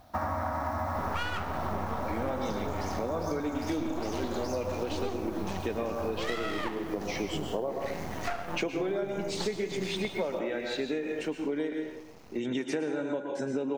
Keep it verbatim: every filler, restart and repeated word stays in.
Falan böyle gidiyorduk orada, güzel arkadaşlarla buluştuk, genel arkadaşlarla böyle konuşuyorsun falan. Çok böyle hani iç içe geçmişlik vardı yani şeyde, çok böyle İngiltere'den baktığında